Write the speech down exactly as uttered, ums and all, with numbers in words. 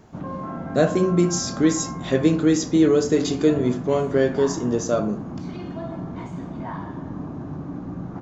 Nothing beats cris having crispy roasted chicken with prawn crackers in the summer.